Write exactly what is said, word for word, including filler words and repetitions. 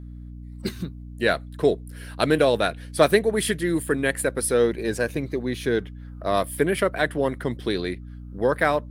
Yeah, cool. I'm into all that. So I think what we should do for next episode is I think that we should uh, finish up Act One completely, work out